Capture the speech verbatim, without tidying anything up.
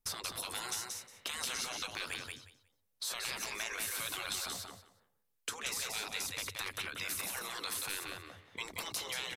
Centre Province, quinze jours de Paris. Cela vous met le feu dans le sang. Tous les soirs des spectacles, des frôlements de femmes, une continuelle